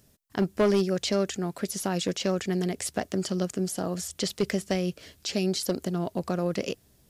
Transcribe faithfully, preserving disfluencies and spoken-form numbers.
and bully your children or criticise your children and then expect them to love themselves just because they changed something or, or got older. It,